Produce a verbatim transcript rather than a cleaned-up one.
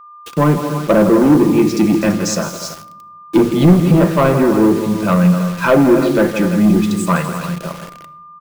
point, but I believe it needs to be emphasized. If you can't find your words compelling, how do you expect your readers to find it compelling?